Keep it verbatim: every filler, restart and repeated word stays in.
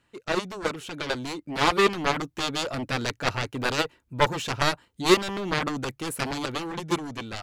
ಐದು ವರುಷಗಳಲ್ಲಿ ನಾವೇನು ಮಾಡುತ್ತೇವೆ ಅಂತ ಲೆಕ್ಕ ಹಾಕಿದರೆ ಬಹುಶಃ ಏನನ್ನೂ ಮಾಡುವುದಕ್ಕೆ ಸಮಯವೇ ಉಳಿದಿರುವುದಿಲ್ಲ.